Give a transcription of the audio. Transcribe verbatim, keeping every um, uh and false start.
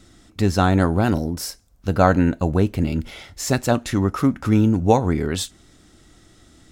Designer Reynolds, The Garden Awakening, sets out to recruit green warriors.